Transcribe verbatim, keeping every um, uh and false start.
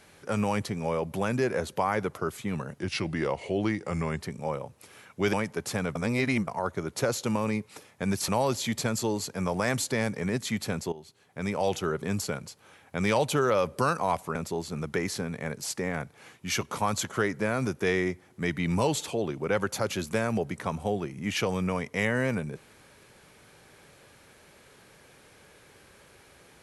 anointing oil, blended as by the perfumer. It shall be a holy anointing oil. With anoint the tent of the ark of the testimony, and it's in all its utensils, and the lampstand and its utensils, and the altar of incense, and the altar of burnt offerings, and the basin and its stand. You shall consecrate them, that they may be most holy. Whatever touches them will become holy. You shall anoint Aaron and